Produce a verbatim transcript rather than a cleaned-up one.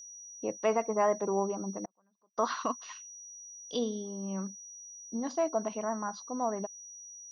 que pese a que sea de Perú, obviamente no conozco todo. Y no sé, contagiarme más como de la